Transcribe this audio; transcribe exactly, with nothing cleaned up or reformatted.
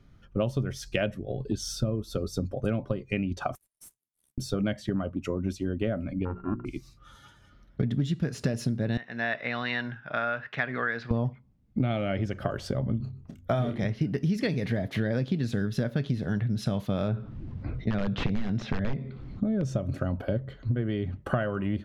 but also their schedule is so, so simple. They don't play any tough. So next year might be Georgia's year again and get a repeat. Would, would you put Stetson Bennett in that alien uh, category as well? No, no, he's a car salesman. Oh, okay. He, he's going to get drafted, right? Like, he deserves it. I feel like he's earned himself a, you know, a chance, right? Well, he has a seventh round pick. Maybe priority